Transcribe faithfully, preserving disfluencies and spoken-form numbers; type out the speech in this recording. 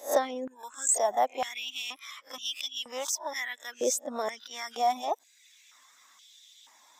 Sign बहुत ज़्यादा प्यारे हैं। कहीं कहीं बिट्स वगैरह का भी इस्तेमाल किया गया है।